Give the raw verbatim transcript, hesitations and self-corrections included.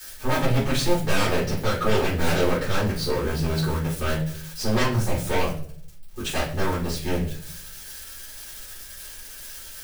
However, he perceived now that it did not greatly matter what kind of soldiers he was going to fight, so long as they fought, which fact no one disputed.